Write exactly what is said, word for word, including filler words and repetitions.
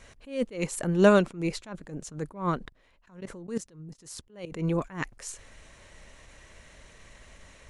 Hear this, and learn from the extravagance of the grant how little wisdom is displayed in your acts.